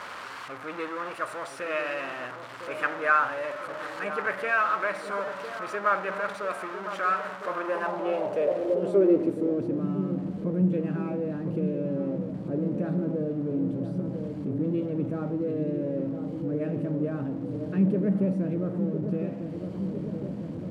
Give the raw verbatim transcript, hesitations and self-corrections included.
e quindi l'unica forse è cambiare, ecco. Anche perché adesso mi sembra abbia perso la fiducia proprio dell'ambiente, non solo dei tifosi ma proprio in generale anche all'interno della Juventus, e quindi è inevitabile magari cambiare, anche perché se arriva Conte